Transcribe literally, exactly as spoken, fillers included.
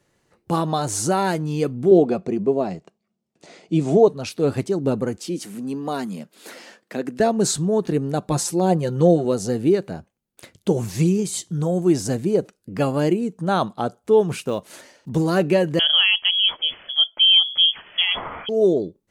Помазание Бога пребывает. И вот на что я хотел бы обратить внимание. Когда мы смотрим на послание Нового Завета, то весь Новый Завет говорит нам о том, что благодать